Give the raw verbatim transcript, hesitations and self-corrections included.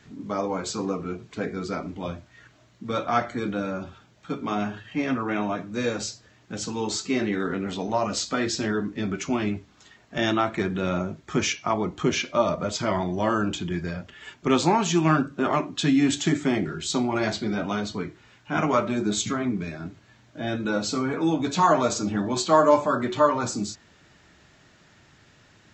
By the way, I still love to take those out and play. But I could uh, put my hand around like this. It's a little skinnier, and there's a lot of space there in between. And I could uh, push, I would push up. That's how I learned to do that. But as long as you learn to use two fingers, someone asked me that last week, how do I do the string bend? And uh, so a little guitar lesson here. We'll start off our guitar lessons